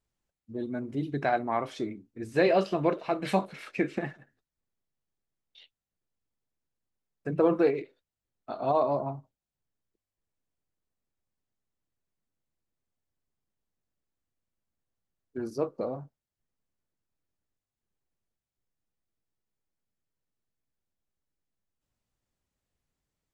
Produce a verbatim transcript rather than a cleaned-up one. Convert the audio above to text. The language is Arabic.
بالمنديل بتاع المعرفش ايه، ازاي اصلا برضه حد فكر في كده؟ انت برضه ايه؟ اه اه اه. بالظبط اه.